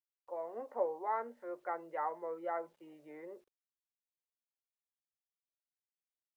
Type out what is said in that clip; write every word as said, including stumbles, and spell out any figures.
港島灣附近有無幼稚園